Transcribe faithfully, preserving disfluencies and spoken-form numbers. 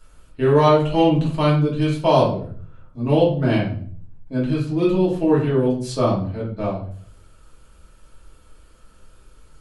He arrived home to find that his father, an old man, and his little four-year-old son had died.